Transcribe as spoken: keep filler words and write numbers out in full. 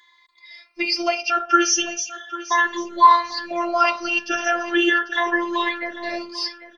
These later precincts are the ones more likely to have weird Carolina notes.